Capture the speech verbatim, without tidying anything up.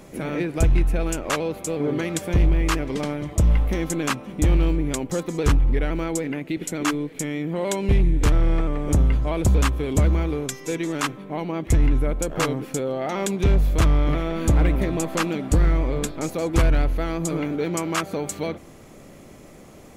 Time. It's like he telling old stories. Remain the same, ain't never lying. Came for them, you don't know me, I don't press the button. Get out of my way, now keep it coming. You can't hold me down. All of a sudden feel like my love steady running. All my pain is out there public. I feel I'm just fine. I done came up from the ground up. I'm so glad I found her. Then my mind so fucked.